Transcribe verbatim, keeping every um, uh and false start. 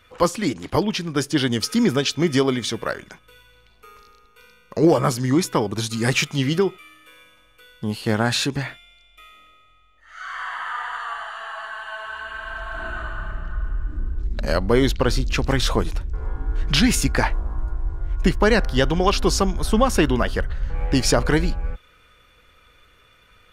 Последний. Получено достижение в Стиме, значит, мы делали все правильно. О, она змеей стала. Подожди, я чуть не видел. Нихера себе. Я боюсь спросить, что происходит. Джессика! Ты в порядке? Я думала, что сам с ума сойду нахер. Ты вся в крови.